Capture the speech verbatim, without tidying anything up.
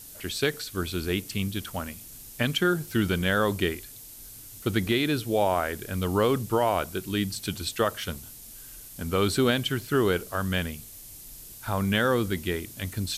chapter six, verses eighteen to twenty. Enter through the narrow gate. For the gate is wide, and the road broad that leads to destruction, and those who enter through it are many. How narrow the gate, and constricted